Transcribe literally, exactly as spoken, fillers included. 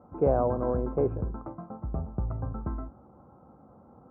scale, and orientation.